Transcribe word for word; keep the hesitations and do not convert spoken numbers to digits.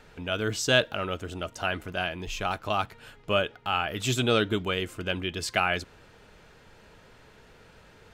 another set. I don't know if there's enough time for that in the shot clock, but uh, it's just another good way for them to disguise